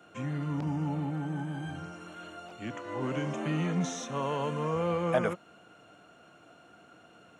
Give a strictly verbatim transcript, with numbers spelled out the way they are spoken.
It wouldn't be in summer. And of